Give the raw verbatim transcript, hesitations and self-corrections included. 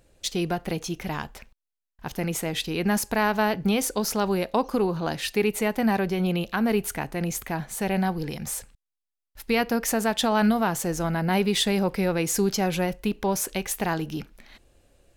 ešte iba tretíkrát. A v tenise ešte jedna správa. Dnes oslavuje okrúhle štyridsiate narodeniny americká tenistka Serena Williams. V piatok sa začala nová sezóna najvyššej hokejovej súťaže Typos Extraligy.